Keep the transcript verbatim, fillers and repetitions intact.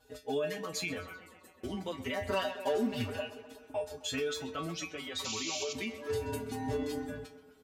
O anem al cinema. Un bon teatre o un llibre. O potser escoltar música i assaborir un bon vi.